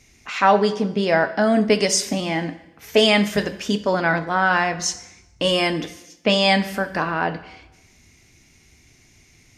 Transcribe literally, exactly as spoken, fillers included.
how we can be our own biggest fan, fan for the people in our lives, and fan for God.